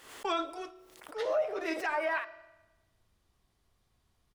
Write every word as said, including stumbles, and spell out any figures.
มึงกูกูกูดีใจอะ